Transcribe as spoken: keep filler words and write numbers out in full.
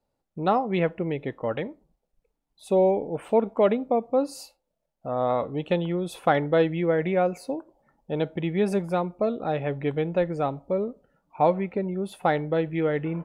Now we have to make a coding. So for coding purpose, uh, we can use find by view I D also. In a previous example, I have given the example how we can use find by view I D in